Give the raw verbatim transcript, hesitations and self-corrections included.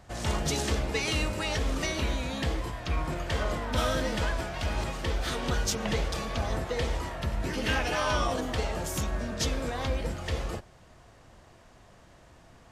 Just to be with me. Money, how much you make you happy? You can have it all if it'll suit you right.